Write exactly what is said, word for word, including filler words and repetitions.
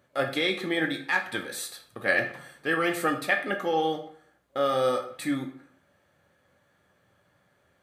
a gay community activist, okay? They range from technical uh, to